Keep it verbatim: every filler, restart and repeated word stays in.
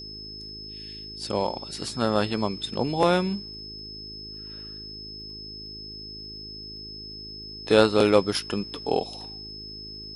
So, was ist denn, wenn wir hier mal ein bisschen umräumen? Der soll da bestimmt auch